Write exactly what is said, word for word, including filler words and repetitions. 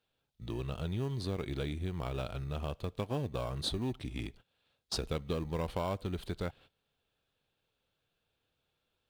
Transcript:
دون أن ينظر إليهم على أنها تتغاضى عن سلوكه. ستبدأ المرافعات الافتتاحية